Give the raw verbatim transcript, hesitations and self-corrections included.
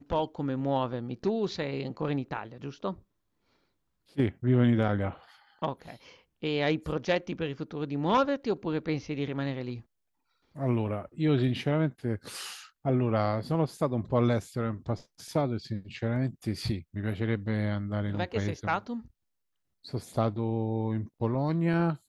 po' come muovermi. Tu sei ancora in Italia, giusto? Sì, vivo in Italia. Ok. E hai progetti per il futuro di muoverti oppure pensi di rimanere lì? Allora, io sinceramente, allora, sono stato un po' all'estero in passato e sinceramente sì, mi piacerebbe andare in Dov'è un che sei paese. stato? Sono stato in Polonia,